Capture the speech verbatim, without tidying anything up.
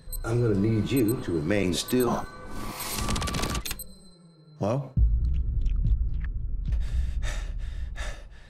I'm gonna need you to remain still. Well?